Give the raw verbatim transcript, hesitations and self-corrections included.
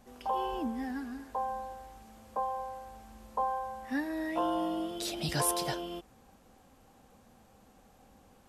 君が好きだ。